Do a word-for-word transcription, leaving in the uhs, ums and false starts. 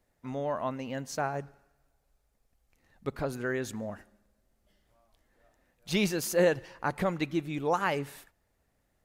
more on the inside? Because there is more. Jesus said, I come to give you life